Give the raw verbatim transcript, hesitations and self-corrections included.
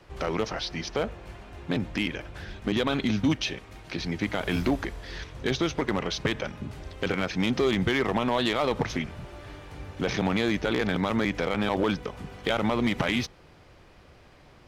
¿Dictadura fascista? Mentira. Me llaman Il Duce, que significa el duque. Esto es porque me respetan. El renacimiento del Imperio Romano ha llegado por fin. La hegemonía de Italia en el mar Mediterráneo ha vuelto. He armado mi país